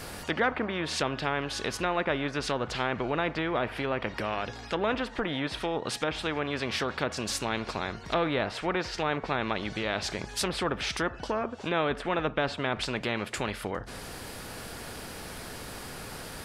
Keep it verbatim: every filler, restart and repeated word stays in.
The grab can be used sometimes. It's not like I use this all the time, but when I do, I feel like a god. The lunge is pretty useful, especially when using shortcuts in Slime Climb. Oh yes, what is Slime Climb, might you be asking? Some sort of strip club? No, it's one of the best maps in the game of twenty-four.